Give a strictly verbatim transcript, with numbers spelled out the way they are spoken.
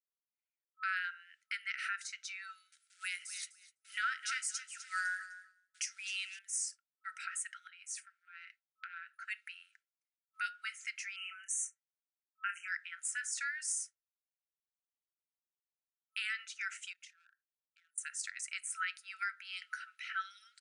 um, and that have to do with not just your dreams or possibilities for what uh, could be, but with the dreams of your ancestors and your future ancestors. It's like you are being compelled